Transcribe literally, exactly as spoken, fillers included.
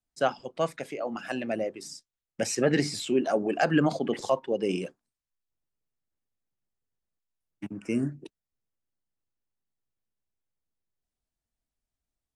هحطها في كافيه او محل ملابس، بس بدرس السوق الاول قبل ما اخد الخطوه دي. فهمتني؟